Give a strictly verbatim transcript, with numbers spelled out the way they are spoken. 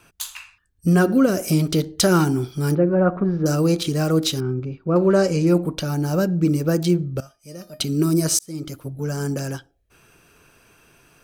Nagula ente ttaano nga njagala kuzzaawo ekiraalo kyange wabula ey'okutaano ababbi ne bagibba era kati nnoonya ssente kugula ndala.